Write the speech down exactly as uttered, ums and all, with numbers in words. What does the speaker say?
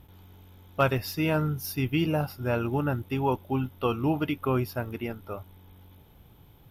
Parecían sibilas de algún antiguo culto lúbrico y sangriento.